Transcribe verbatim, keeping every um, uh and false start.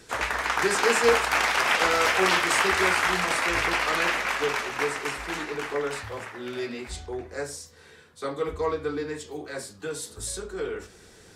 This is it. Uh, only the stickers we have Facebook on it, but this is fully in the colors of Lineage O S. So I'm gonna call it the Lineage O S Dust Sucker.